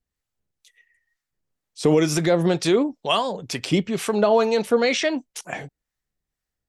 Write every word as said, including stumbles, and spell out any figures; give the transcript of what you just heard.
So what does the government do? Well, to keep you from knowing information,